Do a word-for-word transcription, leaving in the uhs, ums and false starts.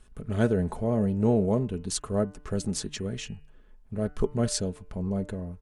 But neither inquiry nor wonder described the present situation, and I put myself upon my guard.